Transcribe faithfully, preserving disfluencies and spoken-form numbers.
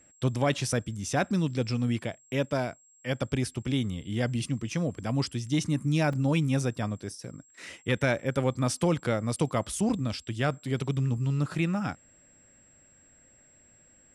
то два часа пятьдесят минут для Джона Уика — это, это преступление. И я объясню почему. Потому что здесь нет ни одной не затянутой сцены. Это, это вот настолько, настолько абсурдно, что я, я такой думаю, ну, ну нахрена?